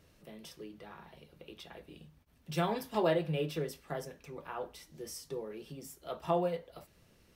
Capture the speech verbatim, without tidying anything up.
eventually die of H I V. Jones' poetic nature is present throughout this story. He's a poet, a